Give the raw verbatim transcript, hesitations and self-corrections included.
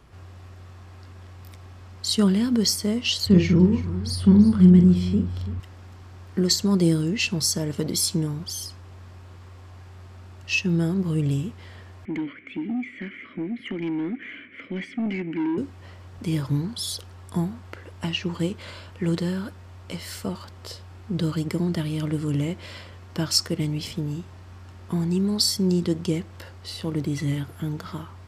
Sur l'herbe sèche ce jour, sombre et magnifique, l'ossement des ruches en salve de silence. Chemin brûlé, d'ortie, safran sur les mains, froissement du bleu, des ronces amples, ajourées, l'odeur est forte d'origan derrière le volet, parce que la nuit finit, en immense nid de guêpes sur le désert ingrat.